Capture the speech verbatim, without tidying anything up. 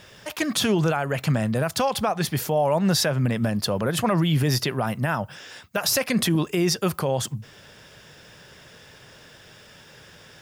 Second tool that I recommend, and I've talked about this before on the seven minute Mentor, but I just want to revisit it right now. That second tool is, of course,